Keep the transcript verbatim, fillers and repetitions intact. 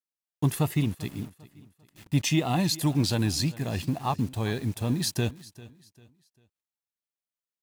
und verfilmte ihn. Die G Is trugen seine siegreichen Abenteuer im Tornister